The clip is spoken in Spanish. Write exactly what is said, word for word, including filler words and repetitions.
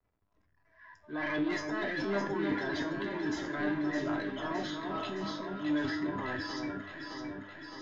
La revista es una publicación trimestralmente de la Johns Hopkins University Press.